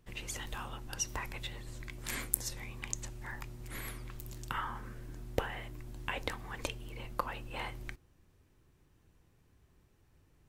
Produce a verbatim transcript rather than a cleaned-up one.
She sent all of those packages. It's very nice of her. Um, but I don't want to eat it quite yet.